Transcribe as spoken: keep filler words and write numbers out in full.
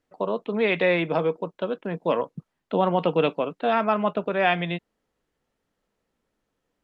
করো, তুমি এটা এইভাবে করতে হবে, তুমি করো, তোমার মতো করে করো। তো আমার মতো করে আমি